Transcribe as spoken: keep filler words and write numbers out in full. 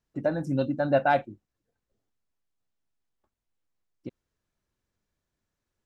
Titán en sí, no titán de ataque.